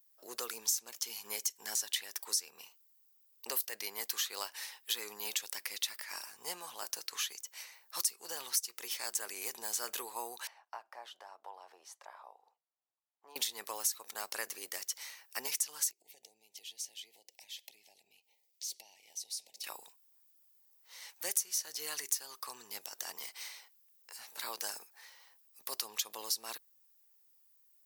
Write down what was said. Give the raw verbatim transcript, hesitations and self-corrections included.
údolím smrti hneď na začiatku zimy. Dovtedy netušila, že ju niečo také čaká. Nemohla to tušiť, hoci udalosti prichádzali jedna za druhou a každá bola výstrahou. Nič nebola schopná predvídať a nechcela si uvedomiť, že sa život až priveľmi spája so smrťou. Veci sa diali celkom nebadane. Pravda, po tom, čo bolo s Markom,